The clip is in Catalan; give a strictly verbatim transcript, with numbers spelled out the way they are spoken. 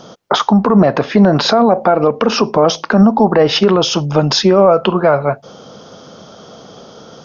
Es compromet a finançar la part del pressupost que no cobreixi la subvenció atorgada.